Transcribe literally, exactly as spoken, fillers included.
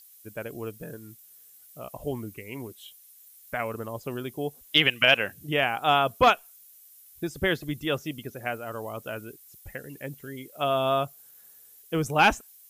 that it would have been uh, a whole new game, which that would have been also really cool. Even better. Yeah, uh, but this appears to be D L C because it has Outer Wilds as its parent entry. Uh, it was last